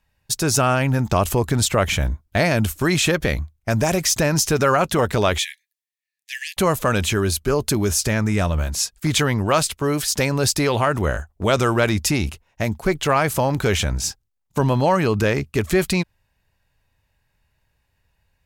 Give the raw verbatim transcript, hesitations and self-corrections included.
design and thoughtful construction, and free shipping, and that extends to their outdoor collection. Their outdoor furniture is built to withstand the elements, featuring rust-proof stainless steel hardware, weather-ready teak, and quick-dry foam cushions. For Memorial Day, get fifteen